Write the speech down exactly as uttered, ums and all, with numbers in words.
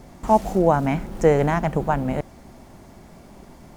ครอบครัวไหมเจอหน้ากันทุกวันไหม